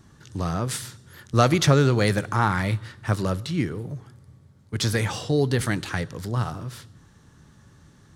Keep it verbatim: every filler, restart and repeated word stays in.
Love. Love each other the way that I have loved you, which is a whole different type of love.